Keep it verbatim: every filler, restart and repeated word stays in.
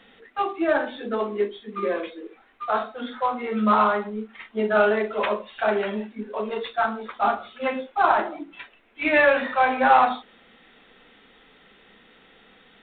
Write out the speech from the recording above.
Kto pierwszy do mnie przybierze? Pastuszkowie mali, niedaleko od stajenki z owieczkami spać nie spali. Wielka jasna